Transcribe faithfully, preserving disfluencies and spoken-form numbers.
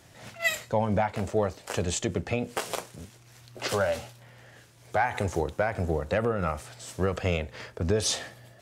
going back and forth to the stupid paint tray. Back and forth, back and forth, never enough. It's a real pain. But this